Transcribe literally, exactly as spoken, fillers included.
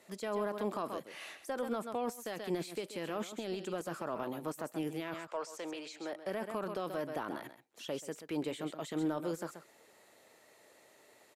Dział ratunkowy. Zarówno w Polsce, jak i na świecie rośnie liczba zachorowań. W ostatnich dniach w Polsce mieliśmy rekordowe dane. sześćset pięćdziesiąt osiem nowych zachorowań.